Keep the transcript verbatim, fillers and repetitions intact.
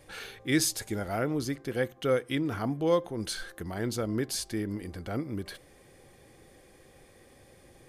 ist Generalmusikdirektor in Hamburg und gemeinsam mit dem Intendanten, mit